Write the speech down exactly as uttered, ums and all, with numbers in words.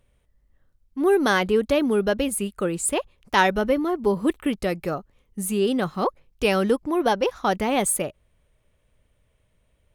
মোৰ মা দেউতাই মোৰ বাবে যি কৰিছে তাৰ বাবে মই বহুত কৃতজ্ঞ। যিয়েই নহওক তেওঁলোক মোৰ বাবে সদায় আছে।